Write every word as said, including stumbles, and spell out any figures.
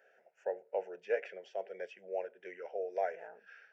from of rejection of something that you wanted to do your whole life. Yeah.